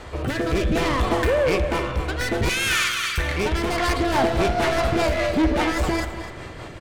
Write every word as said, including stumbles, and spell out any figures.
Pengantin lagi, pengantin, pengantin.